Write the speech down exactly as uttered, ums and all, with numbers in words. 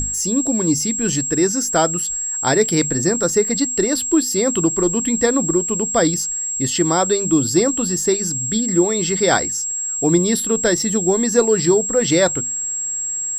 Cinco municípios de três estados, área que representa cerca de três por cento do produto interno bruto do país, estimado em duzentos e seis bilhões de reais. O ministro Tarcísio Gomes elogiou o projeto.